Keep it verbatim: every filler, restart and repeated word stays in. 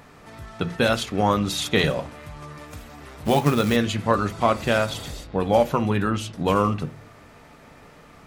The best ones scale. Welcome to the Managing Partners Podcast, where law firm leaders learn to